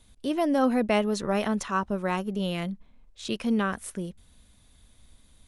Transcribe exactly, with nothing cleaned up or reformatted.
Even though her bed was right on top of Raggedy Ann, she could not sleep.